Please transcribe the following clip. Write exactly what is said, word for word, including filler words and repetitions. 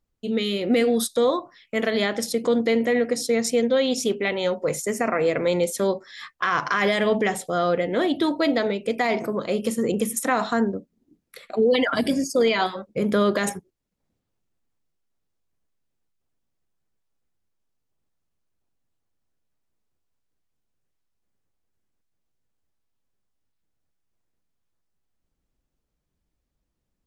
y me, me gustó. En realidad estoy contenta en lo que estoy haciendo y sí planeo pues desarrollarme en eso a, a largo plazo ahora, ¿no? Y tú cuéntame, ¿qué tal? ¿Cómo, en qué, estás- en qué estás trabajando? O bueno, ¿a qué has estudiado en todo caso?